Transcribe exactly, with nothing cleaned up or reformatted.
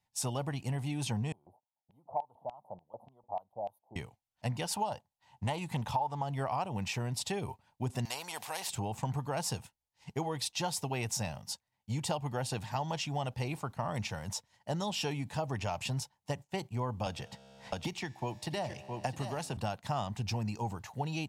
Celebrity interviews are new. You call the shots on what's in your podcast queue. And guess what? Now you can call them on your auto insurance too with the Name Your Price tool from Progressive. It works just the way it sounds. You tell Progressive how much you want to pay for car insurance, and they'll show you coverage options that fit your budget. Get your quote today at progressive dot com to join the over twenty-eight